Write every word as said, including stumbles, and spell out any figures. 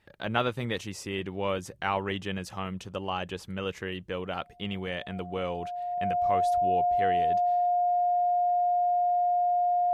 Another thing that she said was, our region is home to the largest military build-up anywhere in the world in the post-war period.